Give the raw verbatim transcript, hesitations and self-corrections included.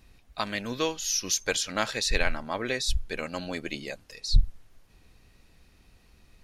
A menudo sus personajes eran amables pero no muy brillantes.